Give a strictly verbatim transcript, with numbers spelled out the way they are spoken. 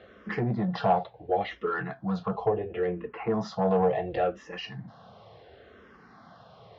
The tribute track "Washburn" was recorded during the Tail Swallower and Dove session.